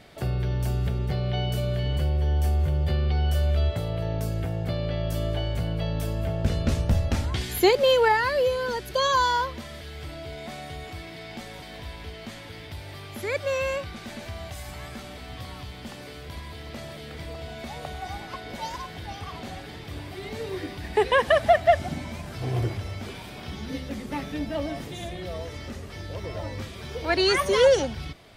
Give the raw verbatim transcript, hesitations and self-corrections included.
Sydney, where are you? Let's go. Sydney. What do you see?